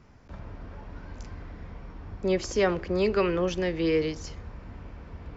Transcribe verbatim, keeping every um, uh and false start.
не всем книгам нужно верить